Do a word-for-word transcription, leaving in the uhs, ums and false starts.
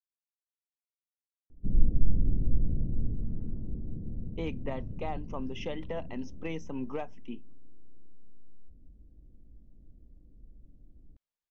Take that can from the shelter and spray some graffiti.